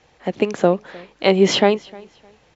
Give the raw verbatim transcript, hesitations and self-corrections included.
I think so. And he's trying